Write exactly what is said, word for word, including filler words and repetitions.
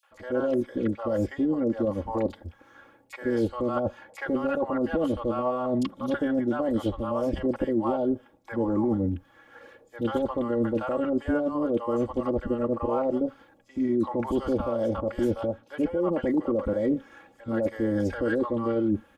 era el, el clavecín o el pianoforte, que, sonaba, que no era como el piano, sonaban, no tenían dinámica, sonaban siempre igual de volumen. Entonces cuando inventaron el piano, de todos fueron los primeros en probarlo y compuse esa, esa pieza. De hecho hay una película por ahí en la que se ve cuando él